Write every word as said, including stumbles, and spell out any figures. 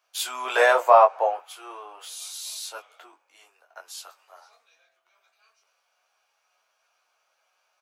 zu le va pong chu satu in an sak na